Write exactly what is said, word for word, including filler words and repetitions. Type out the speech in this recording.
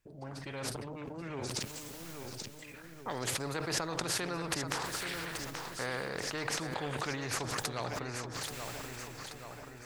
uma inspiração no jogo. Não, mas podemos é pensar noutra cena do tipo. É, quem é que tu convocarias para Portugal, por exemplo?